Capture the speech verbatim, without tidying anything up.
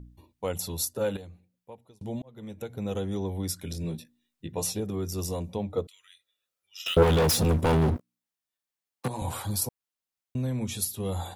Пальцы устали, папка с бумагами так и норовила выскользнуть и последовать за зонтом, который уже валялся на полу. Ох, несломленное имущество.